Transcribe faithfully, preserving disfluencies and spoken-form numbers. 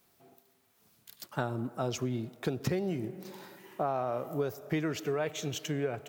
um, as we continue uh, with Peter's directions to, uh,